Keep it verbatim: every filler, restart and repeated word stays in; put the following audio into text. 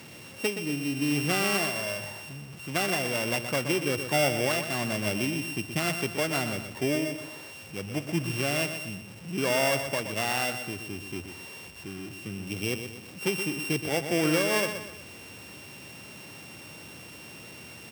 Les, les gens, souvent la, la, la COVID, ce qu'on voit quand on analyse, c'est quand c'est pas dans notre cours, il y a beaucoup de gens qui disent « Ah, oh, c'est pas grave, c'est, c'est, c'est, c'est, c'est une grippe ». Tu sais, ces propos-là,